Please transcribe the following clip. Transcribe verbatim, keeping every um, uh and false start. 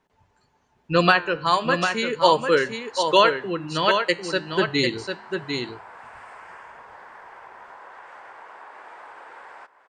No matter how much matter he how offered, much he Scott offered, would not, Scott accept, would not the deal. accept the deal.